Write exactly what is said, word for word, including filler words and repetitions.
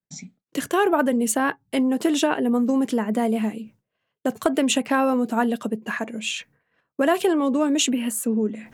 تختار بعض النساء إنه تلجأ لمنظومة العدالة هاي لتقدم شكاوى متعلقة بالتحرش، ولكن الموضوع مش بهالسهولة.